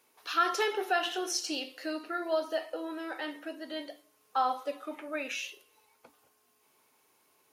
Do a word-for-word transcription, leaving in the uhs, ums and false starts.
Part-time professional Steve Cooper was the owner and president of the corporation.